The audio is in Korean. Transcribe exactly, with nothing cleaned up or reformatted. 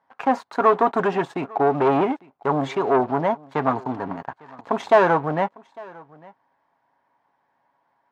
팟캐스트로도 들으실 수 있고 매일 영 시 오 분에 재방송됩니다. 청취자 여러분의